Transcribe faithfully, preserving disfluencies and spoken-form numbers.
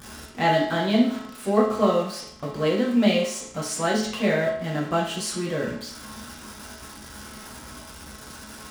Add an onion, four cloves, a blade of mace, a sliced carrot, and a bunch of sweet herbs.